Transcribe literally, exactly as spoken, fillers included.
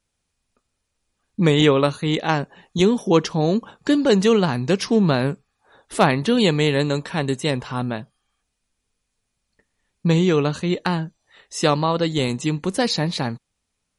没有了黑暗，萤火虫根本就懒得出门，反正也没人能看得见它们。没有了黑暗，小猫的眼睛不再闪闪，